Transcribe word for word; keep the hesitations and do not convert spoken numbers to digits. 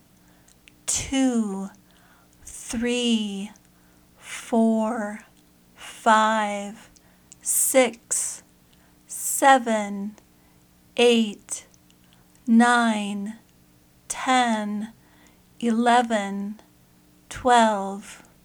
two, three, four, five, six, seven, eight, nine, ten, eleven, twelve.